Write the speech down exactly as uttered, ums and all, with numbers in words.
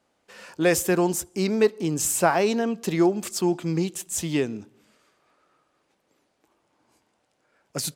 lässt er uns immer in seinem Triumphzug mitziehen. Also